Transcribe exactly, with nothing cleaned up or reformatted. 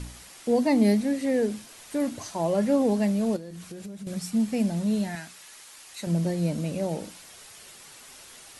我感觉就是就是跑了之后，我感觉我的比如说什么心肺能力啊什么的也没有